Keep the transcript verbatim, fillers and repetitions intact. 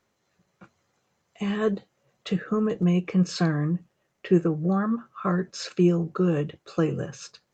Add "To Whom It May Concern" to the Warm Hearts Feel Good playlist.